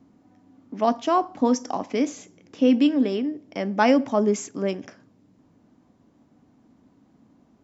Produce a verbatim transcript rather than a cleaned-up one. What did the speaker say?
Rochor Post Office Tebing Lane and Biopolis Link